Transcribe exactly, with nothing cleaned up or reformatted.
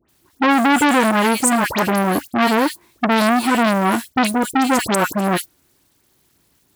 बै भिडिअ'आव मारै जाना थादोंमोन आरो बेनि हारिमुआ तिब्बतनि जाथायाखैमोन।